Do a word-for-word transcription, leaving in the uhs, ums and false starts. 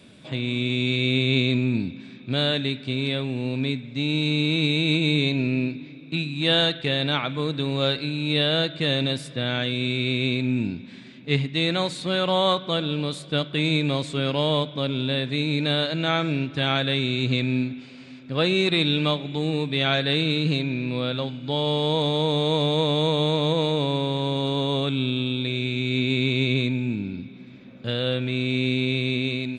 حيم مالك يوم الدين إياك نعبد وإياك نستعين اهدنا الصراط المستقيم صراط الذين أنعمت عليهم غير المغضوب عليهم ولا الضالين آمين.